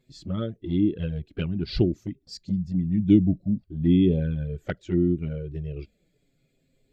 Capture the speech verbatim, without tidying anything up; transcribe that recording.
et euh, qui permet de chauffer, ce qui diminue de beaucoup les euh, factures euh, d'énergie.